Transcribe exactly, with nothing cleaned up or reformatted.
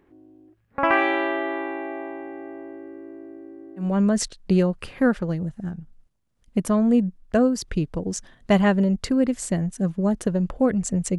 And one must deal carefully with them. It's only those peoples that have an intuitive sense of what's of importance and significance